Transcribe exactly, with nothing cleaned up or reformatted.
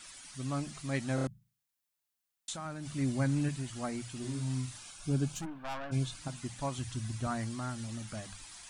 The monk made no silently wended his way to the room where the two valets had deposited the dying man on a bed.